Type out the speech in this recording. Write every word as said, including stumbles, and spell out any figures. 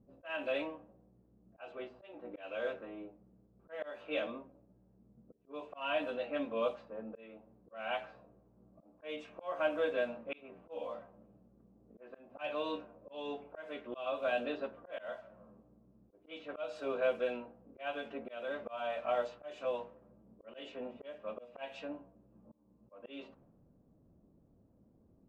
Standing, as we sing together the prayer hymn, which you will find in the hymn books in the racks on page four hundred eighty-four. It is entitled, O Perfect Love, and is a prayer which each of us who have been gathered together by our special relationship of affection for these